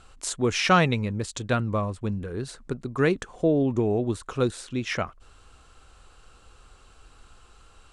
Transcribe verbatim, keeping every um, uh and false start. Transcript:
Lights were shining in Mister Dunbar's windows, but the great hall door was closely shut.